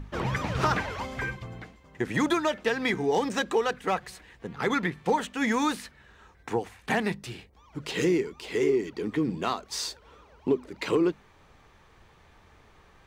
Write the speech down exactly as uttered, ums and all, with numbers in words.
Ha! If you do not tell me who owns the cola trucks, then I will be forced to use profanity. Okay, okay, don't go nuts. Look, the cola...